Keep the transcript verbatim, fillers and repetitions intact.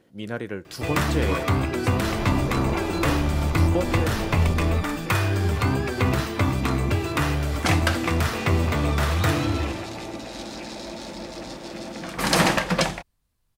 미나리를 두 번째 두 번째